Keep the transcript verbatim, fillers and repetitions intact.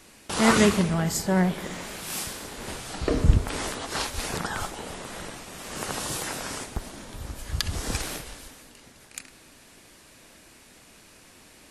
And make a noise, sorry.